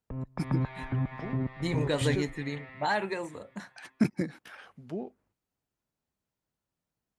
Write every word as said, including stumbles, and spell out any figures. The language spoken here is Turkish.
Bu Diyeyim gaza işte getireyim. Ver gazı. bu